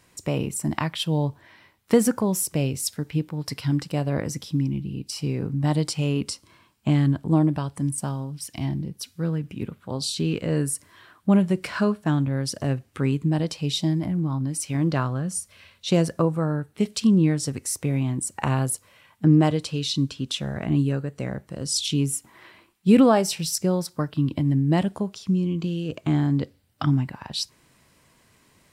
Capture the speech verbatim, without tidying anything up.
space, an actual physical space for people to come together as a community to meditate and learn about themselves. And it's really beautiful. She is one of the co-founders of Breathe Meditation and Wellness here in Dallas. She has over fifteen years of experience as a meditation teacher and a yoga therapist. She's utilized her skills working in the medical community, and oh my gosh,